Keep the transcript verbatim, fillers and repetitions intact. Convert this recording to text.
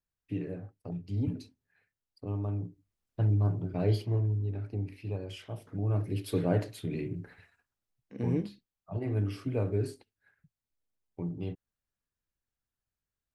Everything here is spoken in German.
viel er verdient, sondern man kann jemanden rechnen, je nachdem, wie viel er es schafft, monatlich zur Seite zu legen. Mhm. Und vor allem, wenn du Schüler bist und neben